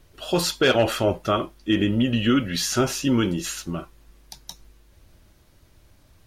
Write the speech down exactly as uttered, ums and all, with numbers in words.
Prosper Enfantin et les milieux du saint-simonisme.